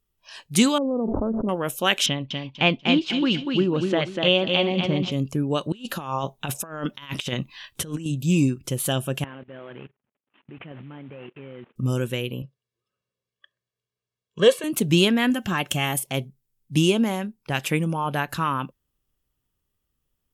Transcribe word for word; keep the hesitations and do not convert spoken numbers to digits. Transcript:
Do a little personal reflection, and each week we will set an intention through what we call affirm action to lead you to self-accountability, because Monday is motivating. Listen to B M M the podcast at b m m dot trina mall dot com